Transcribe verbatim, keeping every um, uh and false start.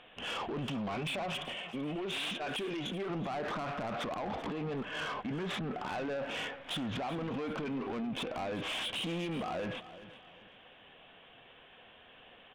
Und die Mannschaft muss natürlich ihren Beitrag dazu auch bringen. Die müssen alle zusammenrücken und als Team, als